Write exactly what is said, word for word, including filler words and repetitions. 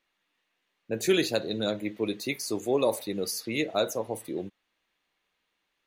Natürlich hat Energiepolitik sowohl auf die Industrie als auch auf die Umwelt.